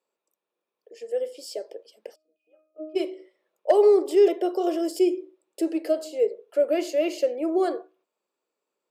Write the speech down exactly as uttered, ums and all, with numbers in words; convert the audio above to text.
Je vérifie s'il y a personne. Ok. Oh mon dieu, j'ai pas encore réussi. To be continued. Congratulations, you won.